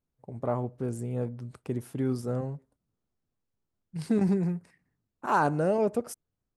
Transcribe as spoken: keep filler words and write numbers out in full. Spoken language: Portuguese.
Comprar roupazinha do- daquele friozão. Ah, não, eu tô acostumado.